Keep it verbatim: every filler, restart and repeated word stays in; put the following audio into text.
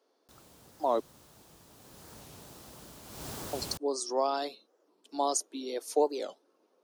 Mark was dry. It must be a phobia.